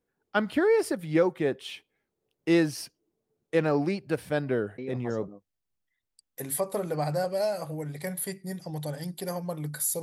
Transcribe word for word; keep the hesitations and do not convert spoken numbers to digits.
I'm curious if Jokic is an elite defender in ايوه your حصل. الفترة اللي بعدها بقى هو اللي كان فيه اتنين قاموا طالعين كده هم اللي كسروا